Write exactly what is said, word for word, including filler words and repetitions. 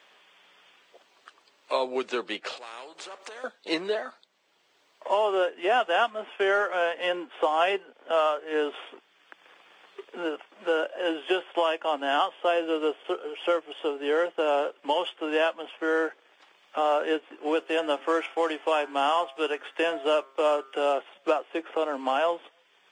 Uh, would there be clouds up there, in there? Oh, the yeah, the atmosphere uh, inside uh, is the, the is just like on the outside of the su- surface of the Earth. Uh, most of the atmosphere uh, is within the first forty-five miles, but extends up about, uh, about six hundred miles.